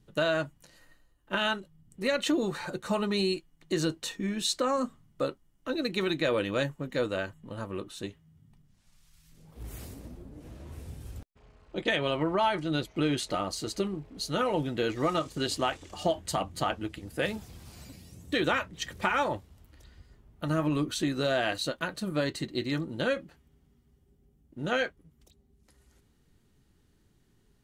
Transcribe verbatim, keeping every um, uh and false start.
there. And the actual economy is a two star, but I'm going to give it a go anyway. We'll go there. We'll have a look, see. Okay, well, I've arrived in this blue star system. So now all I'm going to do is run up to this, like, hot tub type looking thing. Do that. Pow! And have a look, see there. So activated idiom. Nope. Nope.